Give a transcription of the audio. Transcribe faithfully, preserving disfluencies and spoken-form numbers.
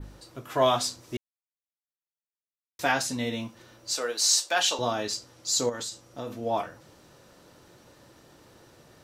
across the fascinating sort of specialized source of water.